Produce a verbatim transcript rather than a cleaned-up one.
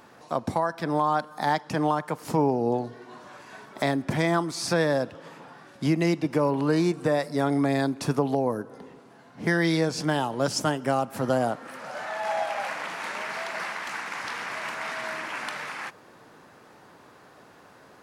a parking lot acting like a fool, and Pam said, you need to go lead that young man to the Lord. Here he is now. Let's thank God for that.